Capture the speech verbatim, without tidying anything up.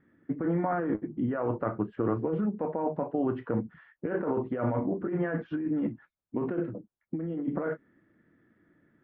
Понимаю, я вот так вот все разложил, попал по полочкам. Это вот я могу принять в жизни, вот это мне не проходит.